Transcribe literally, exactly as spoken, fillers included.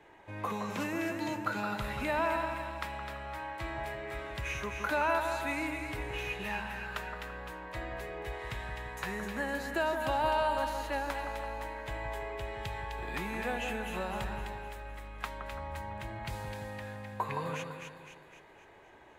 Коли блукав я, шукав свій шлях, ти не здавалася, віра жива. Кожен